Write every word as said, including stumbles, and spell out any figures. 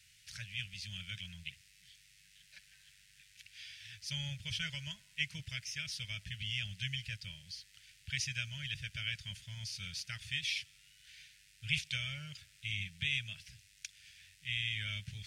traduire Vision aveugle en anglais. Son prochain roman, Ecopraxia, sera publié en deux mille quatorze. Précédemment, il a fait paraître en France Starfish, Rifter et Behemoth. Et euh, pour